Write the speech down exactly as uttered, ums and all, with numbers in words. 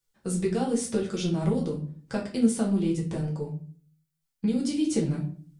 Сбегалось столько же народу, как и на саму леди Тенгу. Неудивительно,